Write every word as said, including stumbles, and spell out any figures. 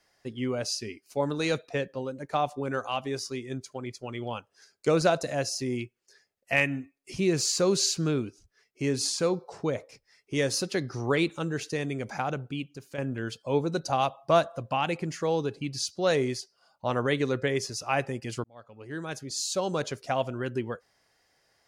at U S C, formerly of Pitt, Biletnikoff winner, obviously in twenty twenty-one, goes out to S C, and he is so smooth. He is so quick. He has such a great understanding of how to beat defenders over the top, but the body control that he displays on a regular basis, I think, is remarkable. He reminds me so much of Calvin Ridley, where